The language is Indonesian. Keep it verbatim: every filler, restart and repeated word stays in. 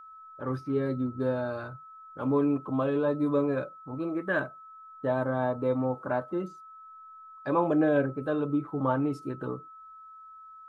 Rusia juga. Namun kembali lagi Bang ya, mungkin kita secara demokratis emang benar kita lebih humanis gitu.